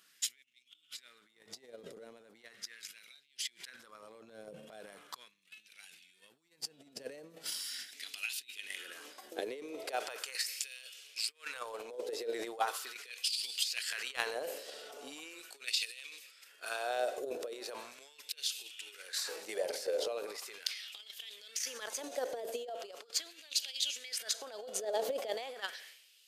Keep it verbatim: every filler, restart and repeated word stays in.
Benvinguts al Viatger, el programa de viatges de Ràdio Ciutat de Badalona per a Com Ràdio. Avui ens endinsarem cap a l'Àfrica Negra. Anem cap a aquesta zona on molta gent li diu Àfrica subsahariana i coneixerem uh, un país amb moltes cultures diverses. Hola, Cristina. Hola, Frank. Doncs sí, marxem cap a Etiòpia, potser un dels països més desconeguts de l'Àfrica Negra.